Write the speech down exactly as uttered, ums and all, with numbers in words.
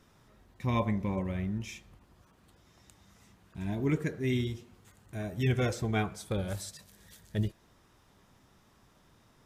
carving bar range. Uh, we'll look at the uh, universal mounts first. And you